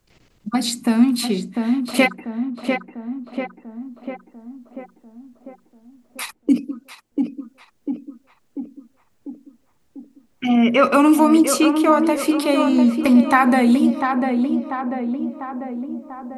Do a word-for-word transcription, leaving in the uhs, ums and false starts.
Bastante. Porque é, eu, eu não vou mentir que eu até fiquei tentada aí